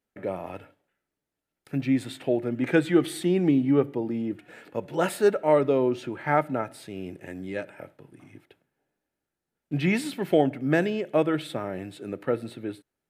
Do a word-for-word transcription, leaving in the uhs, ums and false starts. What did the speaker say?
God. And Jesus told him, because you have seen me, you have believed. But blessed are those who have not seen and yet have believed. And Jesus performed many other signs in the presence of his